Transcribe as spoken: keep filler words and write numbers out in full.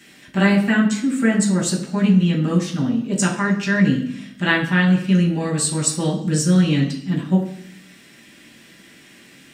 But I have found two friends who are supporting me emotionally. It's a hard journey, but I'm finally feeling more resourceful, resilient, and hopeful.